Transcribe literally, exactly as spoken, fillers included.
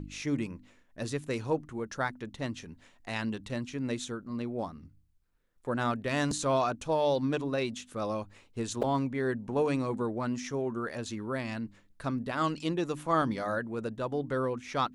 shooting as if they hoped to attract attention, and attention they certainly won. For now Dan saw a tall, middle-aged fellow, his long beard blowing over one shoulder as he ran, come down into the farmyard with a double-barreled shotgun.